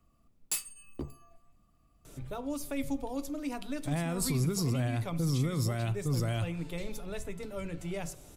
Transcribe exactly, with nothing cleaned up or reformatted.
That was faithful, but ultimately had little to no reason for any newcomers to choose watching this over playing the games unless they didn't own a D S.